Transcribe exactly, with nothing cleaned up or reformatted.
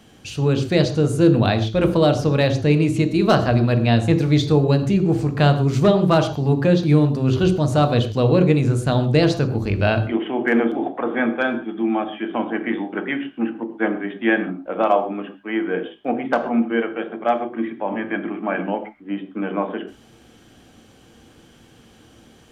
suas festas anuais. Para falar sobre esta iniciativa, a Rádio Marinhense entrevistou o antigo forcado João Vasco Lucas e um dos responsáveis pela organização desta corrida. Eu sou apenas o representante de uma associação sem fins lucrativos que nos propusemos este ano a dar algumas corridas com vista a promover a festa brava, principalmente entre os mais novos, visto que nas nossas